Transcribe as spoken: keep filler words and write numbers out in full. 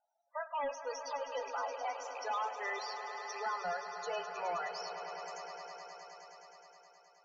Her voice was taken by ex-Dodgers drummer Jake Morris.